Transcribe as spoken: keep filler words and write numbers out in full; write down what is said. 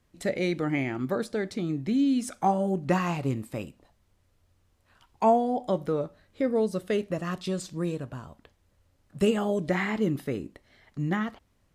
to Abraham. Verse thirteen, these all died in faith. All of the heroes of faith that I just read about, they all died in faith, not